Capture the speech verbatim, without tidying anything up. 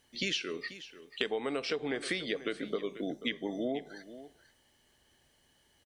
διοικήσεως και επομένως έχουν φύγει από το επίπεδο του Υπουργού